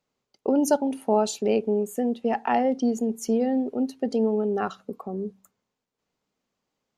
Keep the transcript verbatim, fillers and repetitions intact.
Unseren Vorschlägen sind wir all diesen Zielen und Bedingungen nachgekommen.